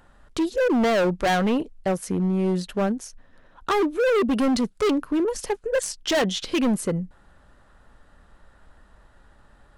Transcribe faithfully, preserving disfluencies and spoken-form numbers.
"Do you know, Brownie," Elsie mused once, "I really begin to think we must have misjudged Higginson."